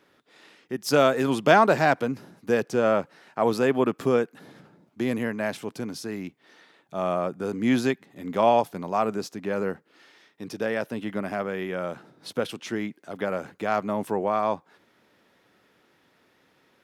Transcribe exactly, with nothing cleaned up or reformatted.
It's uh, it was bound to happen that uh, I was able to put, being here in Nashville, Tennessee, uh, the music and golf and a lot of this together. And today I think you're going to have a uh, special treat. I've got a guy I've known for a while.